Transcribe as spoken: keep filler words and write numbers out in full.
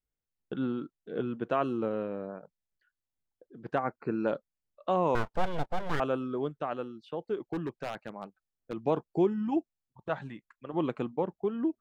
ال... البتاع ال... بتاعك ال... اه كله كله على ال... وانت على الشاطئ كله بتاعك يا معلم. البار كله متاح ليك، ما انا بقول لك البار كله